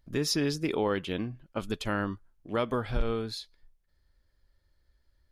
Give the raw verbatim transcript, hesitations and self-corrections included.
This is the origin of the term rubber hose.